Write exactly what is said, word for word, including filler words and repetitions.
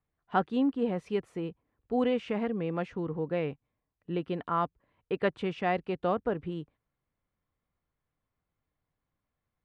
حکیم کی حیثیت سے پورے شہر میں مشہور ہو گئے، لیکن آپ ایک اچھے شاعر کے طور پر بھی